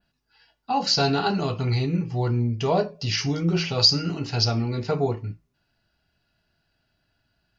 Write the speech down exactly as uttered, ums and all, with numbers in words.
Auf seine Anordnung hin wurden dort die Schulen geschlossen und Versammlungen verboten.